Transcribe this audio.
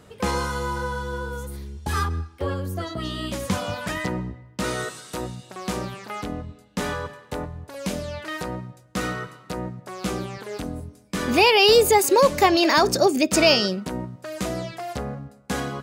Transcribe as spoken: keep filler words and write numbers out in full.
There is a smoke coming out of the train.